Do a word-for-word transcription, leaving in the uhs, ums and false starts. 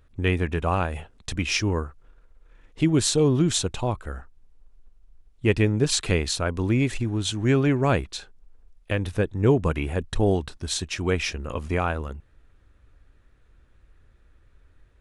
Neither did I, to be sure. He was so loose a talker. Yet in this case I believe he was really right, and that nobody had told the situation of the island.